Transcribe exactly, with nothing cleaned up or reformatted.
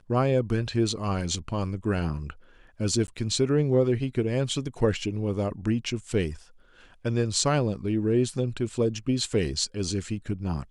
Raya bent his eyes upon the ground, as if considering whether he could answer the question without breach of faith, and then silently raised them to Fledgeby's face as if he could not.